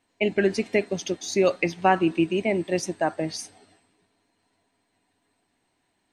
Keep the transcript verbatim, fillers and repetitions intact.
El projecte de construcció es va dividir en tres etapes.